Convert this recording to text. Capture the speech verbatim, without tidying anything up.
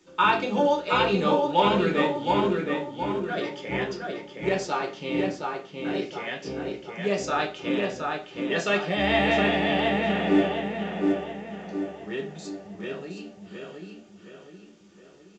I can hold any note longer than longer than longer. No, you can't. No, you can't. Yes, I can. Yes, I can. No, you can't. No, you can't. Yes, I can. Yes, I can. Yes, I can. Ribs, Billy, Billy.